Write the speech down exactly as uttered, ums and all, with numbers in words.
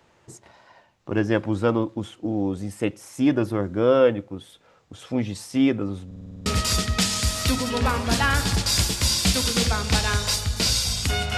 Por exemplo, usando os, os inseticidas orgânicos, os fungicidas, os...